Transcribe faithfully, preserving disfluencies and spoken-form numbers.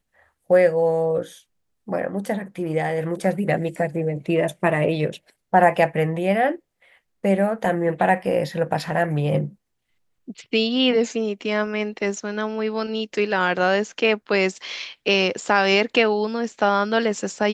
juegos, bueno, muchas actividades, muchas dinámicas divertidas para ellos, para que aprendieran, pero también para que se lo pasaran bien. Sí, definitivamente suena muy bonito y la verdad es que pues eh, saber que uno está dándoles esa